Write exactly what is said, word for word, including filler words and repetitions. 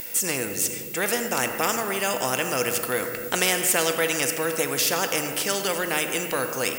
Snooze, driven by Bomarito Automotive Group. A man celebrating his birthday was shot and killed overnight in Berkeley.